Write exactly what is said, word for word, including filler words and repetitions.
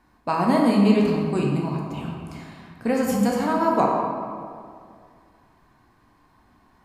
많은 의미를 담고 있는 것 같아요. 그래서 진짜 사랑하고